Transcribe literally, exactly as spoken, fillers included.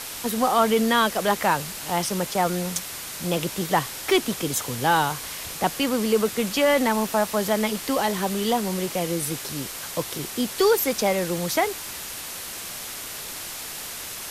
Semua orang dengar kat belakang. Rasa macam negatif lah ketika di sekolah. Tapi bila bekerja, nama Farah Fauzana itu alhamdulillah memberikan rezeki. Okey, itu secara rumusan.